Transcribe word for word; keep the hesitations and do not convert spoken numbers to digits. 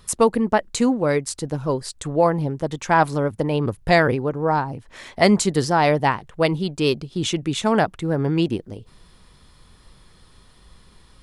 spoken but two words to the host to warn him that a traveler of the name of Perry would arrive, and to desire that, when he did, he should be shown up to him immediately.